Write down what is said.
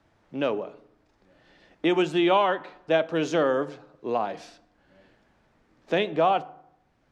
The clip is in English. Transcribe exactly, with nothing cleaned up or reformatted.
Noah. It was the ark that preserved life. Thank God